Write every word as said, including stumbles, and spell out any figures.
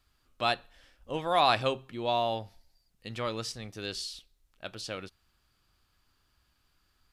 But overall, I hope you all enjoy listening to this episode.